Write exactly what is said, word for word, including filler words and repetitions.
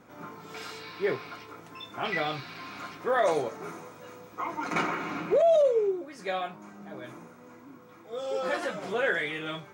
You. I'm gone. Throw! Woo! He's gone. I win. I just obliterated him.